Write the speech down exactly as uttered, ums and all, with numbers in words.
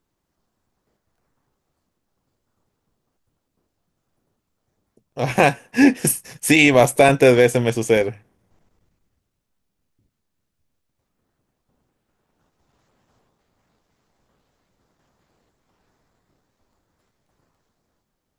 Ajá. Sí, bastantes veces me sucede.